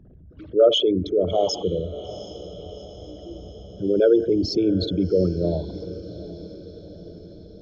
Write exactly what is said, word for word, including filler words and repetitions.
rushing to a hospital, and when everything seems to be going wrong.